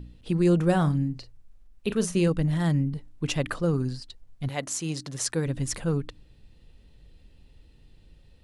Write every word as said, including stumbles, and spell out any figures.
He wheeled round. It was the open hand, which had closed and had seized the skirt of his coat.